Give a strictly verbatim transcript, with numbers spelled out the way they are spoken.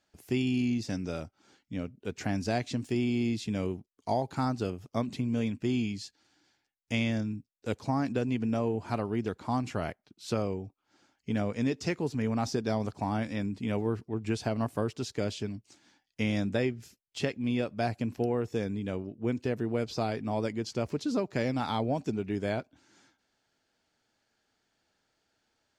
fees and the, you know, the transaction fees, you know, all kinds of umpteen million fees, and the client doesn't even know how to read their contract. So, you know, and it tickles me when I sit down with a client and, you know, we're, we're just having our first discussion and they've checked me up back and forth and, you know, went to every website and all that good stuff, which is okay. And I, I want them to do that.